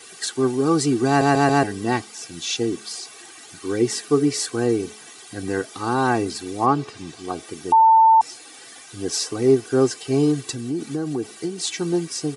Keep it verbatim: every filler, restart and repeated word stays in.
were rosy red necks and shapes, gracefully swayed, and their eyes wantoned like the big. And the slave girls came to meet them with instruments of